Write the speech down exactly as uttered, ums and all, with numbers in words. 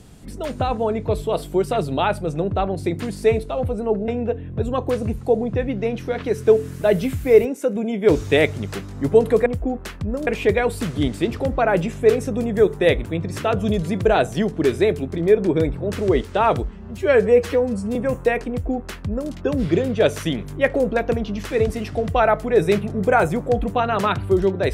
Eles não estavam ali com as suas forças máximas, não estavam cem por cento, estavam fazendo alguma ainda, mas uma coisa que ficou muito evidente foi a questão da diferença do nível técnico. E o ponto que eu quero, não quero chegar é o seguinte: se a gente comparar a diferença do nível técnico entre Estados Unidos e Brasil, por exemplo, o primeiro do ranking contra o oitavo, a gente vai ver que é um desnível técnico não tão grande assim. E é completamente diferente se a gente comparar, por exemplo, o Brasil contra o Panamá, que foi o jogo da